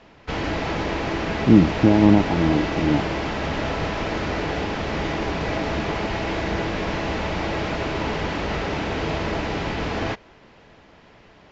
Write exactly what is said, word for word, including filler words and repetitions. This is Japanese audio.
うん、部屋の中にはいても。